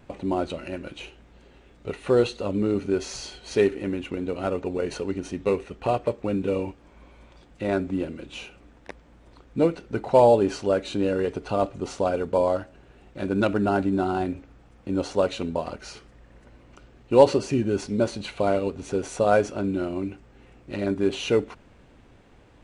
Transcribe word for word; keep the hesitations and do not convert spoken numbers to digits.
optimize our image. But first I'll move this Save Image window out of the way so we can see both the pop-up window and the image. Note the quality selection area at the top of the slider bar and the number ninety-nine in the selection box. You'll also see this message file that says size unknown and this show